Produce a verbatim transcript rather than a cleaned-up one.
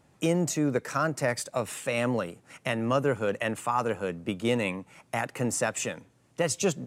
into the context of family and motherhood and fatherhood beginning at conception. That's just